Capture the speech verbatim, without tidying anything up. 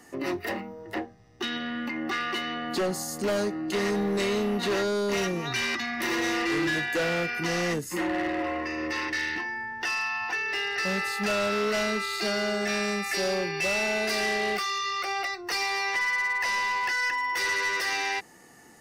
Just like an angel in the darkness, watch my light shine so bright.